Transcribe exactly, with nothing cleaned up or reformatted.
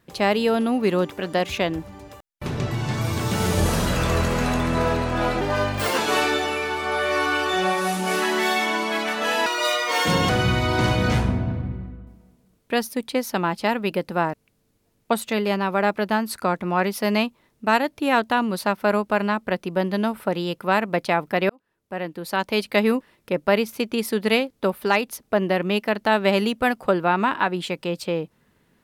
કર્મચારીઓનું વિરોધ પ્રદર્શન. પ્રસ્તુત છે સમાચાર વિગતવાર. ઓસ્ટ્રેલિયાના વડાપ્રધાન સ્કોટ મોરિસને ભારતથી આવતા મુસાફરો પરના પ્રતિબંધનો ફરી એકવાર બચાવ કર્યો, પરંતુ સાથે જ કહ્યું કે પરિસ્થિતિ સુધરે તો ફ્લાઇટ્સ પંદર મે કરતાં વહેલી પણ ખોલવામાં આવી શકે છે.